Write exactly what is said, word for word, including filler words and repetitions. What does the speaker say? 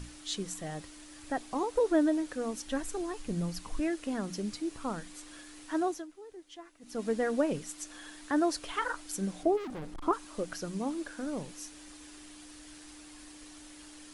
she said, "that all the women and girls dress alike in those queer gowns in two parts, and those embroidered jackets over their waists, and those caps and horrible pot hooks and long curls."